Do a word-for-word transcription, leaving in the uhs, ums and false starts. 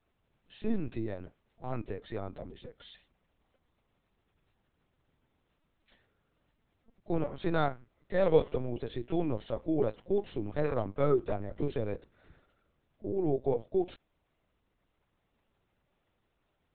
syntien anteeksi antamiseksi. Kun sinä kelvottomuutesi tunnossa kuulet kutsun Herran pöytään ja kyselet, kuuluuko kutsu